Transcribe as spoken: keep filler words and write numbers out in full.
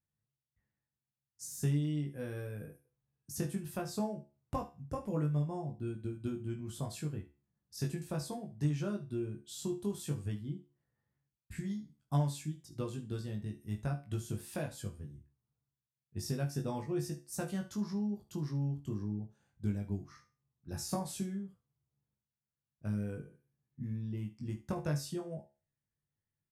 C'est euh, c'est une façon, pas, pas pour le moment, de, de, de, de nous censurer. C'est une façon déjà de s'auto-surveiller, puis ensuite, dans une deuxième étape, de se faire surveiller. Et c'est là que c'est dangereux, et c'est, ça vient toujours, toujours, toujours de la gauche. La censure, euh, les, les tentations